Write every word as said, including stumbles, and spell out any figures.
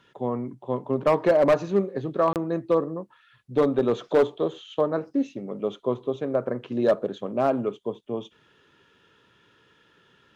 con, con, con un trabajo que además es un, es un trabajo en un entorno donde los costos son altísimos, los costos en la tranquilidad personal, los costos